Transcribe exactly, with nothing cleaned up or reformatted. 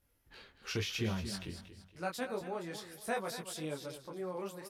chrześcijańskiej. Dlaczego młodzież chce właśnie przyjeżdżać, pomimo różnych